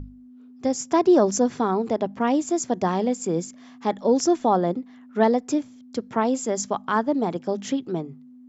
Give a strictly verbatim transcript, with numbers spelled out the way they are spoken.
The study also found that the prices for dialysis had also fallen relative to prices for other medical treatment.